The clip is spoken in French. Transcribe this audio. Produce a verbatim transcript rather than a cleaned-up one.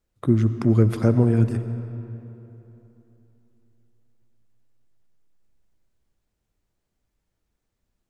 que je pourrais vraiment y aider.